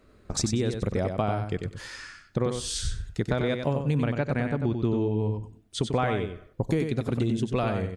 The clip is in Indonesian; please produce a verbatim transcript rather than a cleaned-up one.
aksi dia seperti apa gitu. Terus kita lihat, oh ini mereka ternyata butuh supply. Oke, kita kerjain supply.